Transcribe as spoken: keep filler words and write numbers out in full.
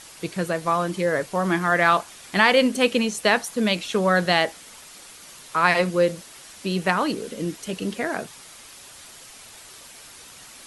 because I volunteered, I poured my heart out, and I didn't take any steps to make sure that I would be valued and taken care of.